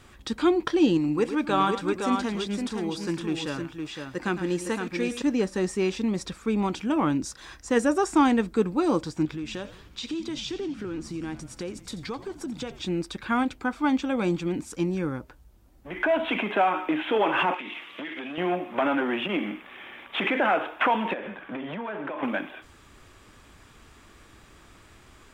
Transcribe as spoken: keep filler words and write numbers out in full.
To come clean with regard to its intentions towards Saint Lucia. The company secretary to the association, Mister Fremont Lawrence, says as a sign of goodwill to Saint Lucia, Chiquita should influence the United States to drop its objections to current preferential arrangements in Europe. Because Chiquita is so unhappy with the new banana regime, Chiquita has prompted the U S government